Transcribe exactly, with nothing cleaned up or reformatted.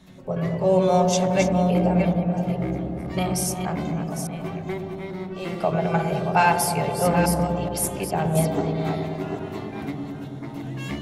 como ya practiqué también mindfulness antes, eh, comer más despacio y todos esos tips que también